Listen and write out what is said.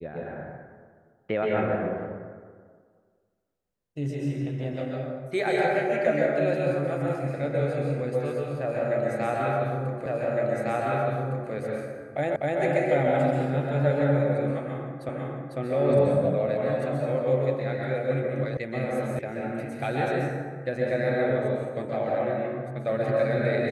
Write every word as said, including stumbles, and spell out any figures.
ya te va a cambiar. Sí, sí, sí, entiendo. Sí, acá prácticamente las personas que se encargan de los impuestos, o sea, de organizarlos, o sea, de organizarlos, o pues, obviamente que para muchas personas puede ser algo negocio, ¿no? Son, son los contadores, ¿no? O sea, todo lo que tenga que ver con impuestos, temas que sean fiscales, ya se encargan los contadores, ¿no? Los contadores se encargan de